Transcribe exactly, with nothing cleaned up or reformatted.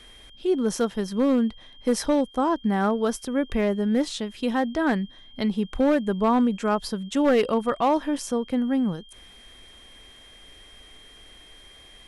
Heedless of his wound, his whole thought now was to repair the mischief he had done, and he poured the balmy drops of joy over all her silken ringlets.